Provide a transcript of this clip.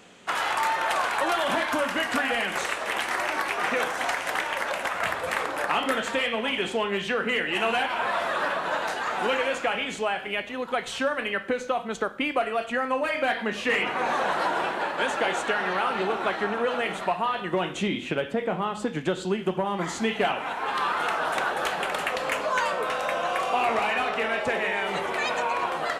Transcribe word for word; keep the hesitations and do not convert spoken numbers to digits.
A little heckler victory dance. I'm going to stay in the lead as long as you're here. You know that? Look at this guy. He's laughing at you. You look like Sherman and you're pissed off Mister Peabody left you on the Wayback Machine. This guy's staring around. You look like your real name's Fahad and you're going, gee, should I take a hostage or just leave the bomb and sneak out? All right, I'll give it to him.